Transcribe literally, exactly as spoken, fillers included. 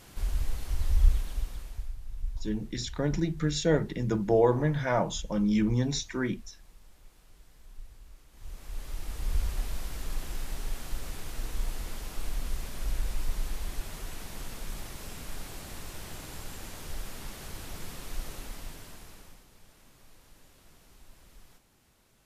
The coffin is currently preserved in the Boorman House on Union Street.